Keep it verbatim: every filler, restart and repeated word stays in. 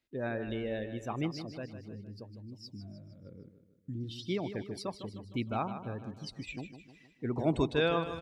Euh, les, euh, les armées ne sont pas des, des organismes euh, unifiés en quelque sorte, il y a des débats, euh, des discussions. Et le grand auteur